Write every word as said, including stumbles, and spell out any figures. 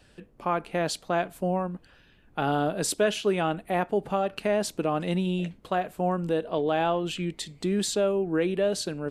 podcast platform, uh, especially on Apple Podcasts, but on any platform that allows you to do so, rate us and